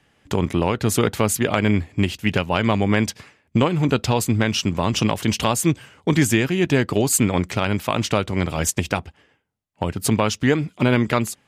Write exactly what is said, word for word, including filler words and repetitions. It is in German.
Und Leute, so etwas wie einen Nicht-Wieder-Weimar-Moment. neunhunderttausend Menschen waren schon auf den Straßen und die Serie der großen und kleinen Veranstaltungen reißt nicht ab. Heute zum Beispiel an einem ganz